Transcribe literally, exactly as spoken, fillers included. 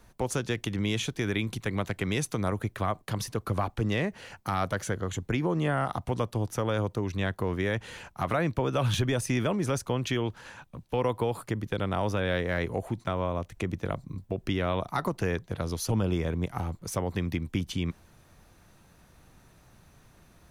v podstate, keď mieša tie drinky, tak má také miesto na ruke, kam si to kvapne a tak sa akože privonia a podľa toho celého to už nejako vie. A vravím povedal, že by asi veľmi zle skončil po rokoch, keby teda naozaj aj, aj ochutnával a keby teda popíjal. Ako to je teda so someliermi a samotným tým pitím?